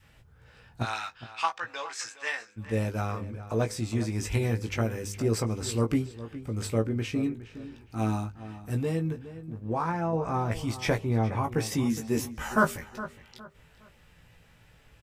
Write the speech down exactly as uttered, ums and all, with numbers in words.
Uh, Hopper notices then that um, Alexei's using his hands to try to steal some of the Slurpee from the Slurpee machine. Uh, and then while uh, he's checking out, Hopper sees this perfect